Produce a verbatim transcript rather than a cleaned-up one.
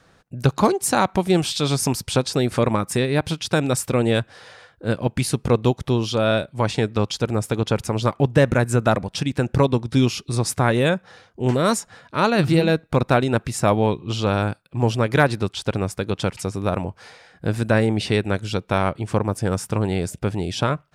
Do końca, powiem szczerze, są sprzeczne informacje. Ja przeczytałem na stronie opisu produktu, że właśnie do czternastego czerwca można odebrać za darmo, czyli ten produkt już zostaje u nas, ale mhm. wiele portali napisało, że można grać do czternastego czerwca za darmo. Wydaje mi się jednak, że ta informacja na stronie jest pewniejsza.